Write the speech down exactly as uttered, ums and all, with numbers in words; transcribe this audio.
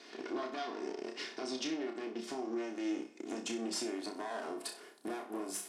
like that, as a junior, then before really the junior series evolved, that was